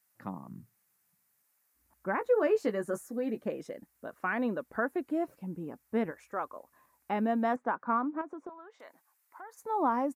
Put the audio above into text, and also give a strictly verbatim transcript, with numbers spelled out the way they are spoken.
com. Graduation is a sweet occasion, but finding the perfect gift can be a bitter struggle. M M S dot com has a solution. Personalized